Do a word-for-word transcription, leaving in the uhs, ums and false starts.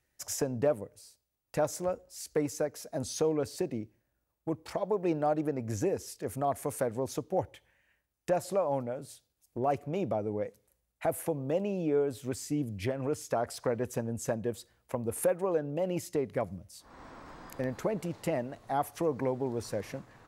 endeavors, Tesla, SpaceX, and SolarCity would probably not even exist if not for federal support. Tesla owners, like me, by the way, have for many years received generous tax credits and incentives from the federal and many state governments. And in twenty ten, after a global recession,